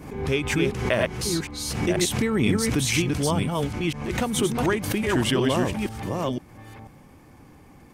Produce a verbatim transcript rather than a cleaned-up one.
Patriot X. Experience the Jeep Lite. It comes with great features you'll love.